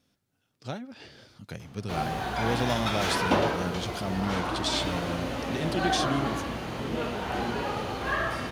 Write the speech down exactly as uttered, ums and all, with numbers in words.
Draaien we? Oké, okay, we draaien. We was al lang aan het luisteren, uh, dus ik ga nu eventjes uh, de introductie doen.